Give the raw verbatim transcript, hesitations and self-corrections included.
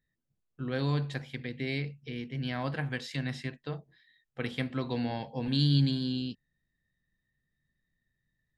Luego ChatGPT eh, tenía otras versiones, ¿cierto? Por ejemplo, como Omini.